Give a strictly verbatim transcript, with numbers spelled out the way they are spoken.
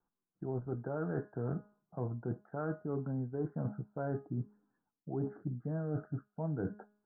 He was a director of the charity organization Society, which he generously funded.